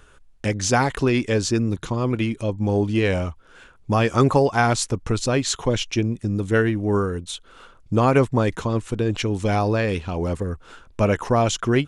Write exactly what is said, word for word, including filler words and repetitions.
Exactly as in the comedy of Molière, my uncle asked the precise question in the very words, not of my confidential valet, however, but across great